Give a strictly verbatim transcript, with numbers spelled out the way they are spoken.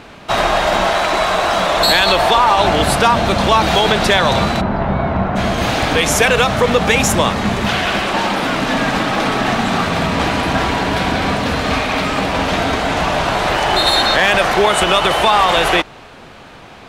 And the foul will stop the clock momentarily. They set it up from the baseline. And of course another foul as they